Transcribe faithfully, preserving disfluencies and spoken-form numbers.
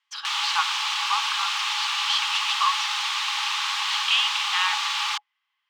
Gezakt op de bank hangt, een snoepje op zijn schoot. Gekeken naar